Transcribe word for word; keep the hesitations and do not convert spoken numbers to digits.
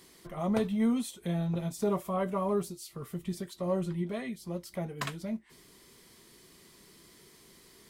Ahmed used, and instead of five dollars, it's for fifty-six dollars on eBay, so that's kind of amusing.